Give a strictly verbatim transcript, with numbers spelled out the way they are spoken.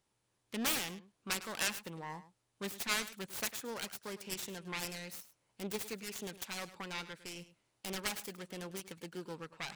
The man, Michael Aspinwall, was charged with sexual exploitation of minors and distribution of child pornography and arrested within a week of the Google request.